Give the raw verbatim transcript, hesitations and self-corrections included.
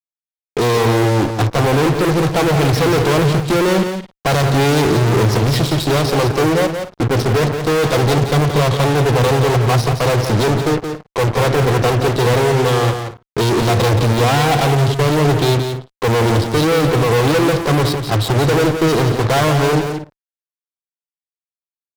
Eh, hasta el momento nosotros estamos realizando todas las gestiones para que el servicio subsidiado se mantenga y por supuesto también estamos trabajando preparando las bases para el siguiente contrato, por lo tanto entregar una, eh, la tranquilidad a los usuarios de que como ministerio y como gobierno estamos absolutamente enfocados en